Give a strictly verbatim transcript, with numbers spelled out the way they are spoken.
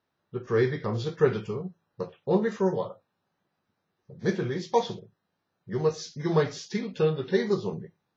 the prey becomes a predator, but only for a while. Admittedly, it's possible. You must, you might still turn the tables on me.